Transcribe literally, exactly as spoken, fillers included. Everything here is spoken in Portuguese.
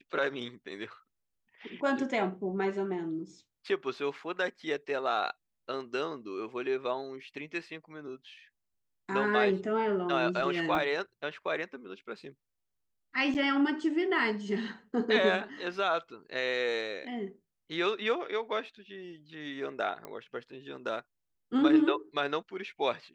pra mim, entendeu? Quanto tempo, mais ou menos? Tipo, se eu for daqui até lá andando, eu vou levar uns trinta e cinco minutos. Não Ah, mais. então é Não, é, é longe, uns é. quarenta, é uns quarenta minutos pra cima. Aí já é uma atividade, já. É, exato. É, É. e eu, e eu, eu gosto de, de andar, eu gosto bastante de andar. Mas não, Uhum. mas não por esporte.